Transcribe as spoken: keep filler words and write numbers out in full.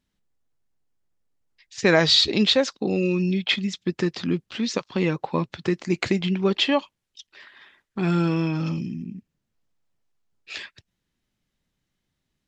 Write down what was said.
C'est la ch- une chaise qu'on utilise peut-être le plus. Après, il y a quoi? Peut-être les clés d'une voiture. Euh,